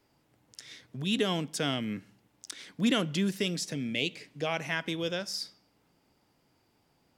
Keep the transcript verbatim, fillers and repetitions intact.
We don't, um, we don't do things to make God happy with us.